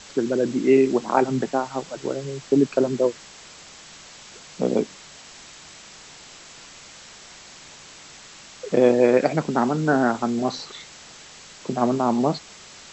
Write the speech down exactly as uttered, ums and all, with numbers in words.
اصل البلد دي ايه والعالم بتاعها والوان وكل الكلام دوت. آه، آه، احنا كنا عملنا عن مصر كنا عملنا عن مصر